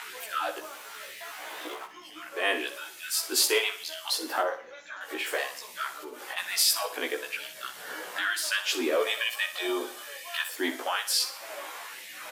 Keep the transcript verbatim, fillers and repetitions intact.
God. Abandoned. This, the stadium is almost entirely Turkish fans in Baku, and they still couldn't get the job done. They're essentially out, even if they do get three points.